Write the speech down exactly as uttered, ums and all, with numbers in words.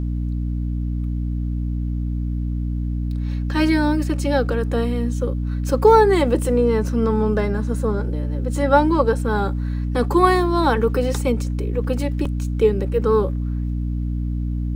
会場の大きさ違うから大変そう。そこはね、別にね、そんな問題なさそうなんだよね。別に番号がさ、なんか公園はろくじゅっセンチって、ろくじゅうピッチって言うんだけど、